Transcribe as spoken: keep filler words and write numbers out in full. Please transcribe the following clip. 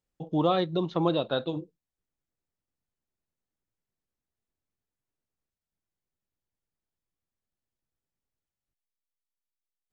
पूरा एकदम समझ आता है तो।